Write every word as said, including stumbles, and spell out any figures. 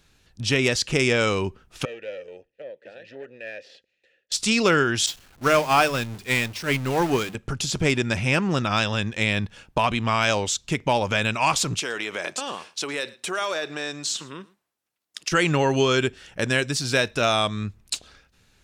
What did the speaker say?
J S K O photo. Oh, gosh. Jordan S. Steelers, Rel Island, and Trey Norwood participate in the Hamlin Island and Bobby Miles kickball event, an awesome charity event. Oh. So we had Terrell Edmonds, mm-hmm. Trey Norwood, and there. This is at um,